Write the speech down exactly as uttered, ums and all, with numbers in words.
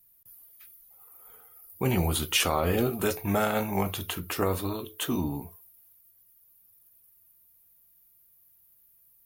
When he was a child, that man wanted to travel too.